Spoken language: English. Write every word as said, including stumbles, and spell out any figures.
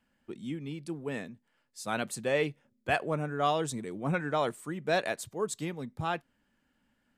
But you need to win. Sign up today, bet one hundred dollars, and get a one hundred dollars free bet at Sports Gambling Pod.